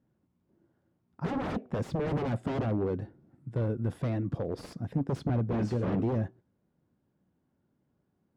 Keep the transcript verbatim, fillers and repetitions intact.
I like this more than I thought I would, the, the fan pulse. I think this might have been That's a good fun. idea.